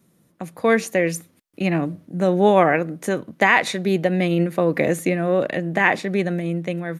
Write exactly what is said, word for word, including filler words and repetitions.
Of course, there's, you know, the war, to that should be the main focus, you know, and that should be the main thing we're